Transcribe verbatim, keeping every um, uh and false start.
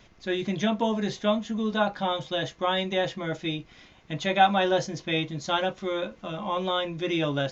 So you can jump over to strumschool.com slash Brian Murphy and check out my lessons page and sign up for an online video lesson.